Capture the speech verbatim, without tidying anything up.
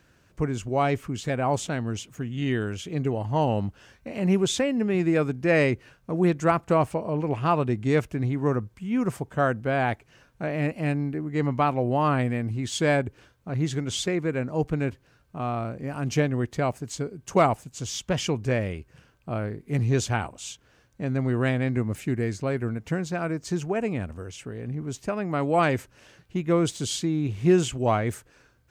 put his wife, who's had Alzheimer's for years, into a home. And he was saying to me the other day, uh, we had dropped off a, a little holiday gift, and he wrote a beautiful card back, uh, and, and we gave him a bottle of wine, and he said uh, he's going to save it and open it uh, on January twelfth. It's a, twelfth. It's a special day uh, in his house. And then we ran into him a few days later, and it turns out it's his wedding anniversary. And he was telling my wife he goes to see his wife